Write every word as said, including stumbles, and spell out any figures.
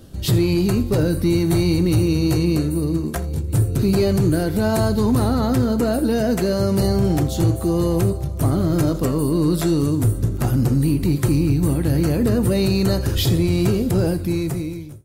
ಶ್ರೀಪತಿವಿ ನೀವು ಎನ್ನರಾದು ಮಾ బలగమెంచుకో మా పౌజు అన్నిటికీ ఒడయడవైన శ్రీపతివి.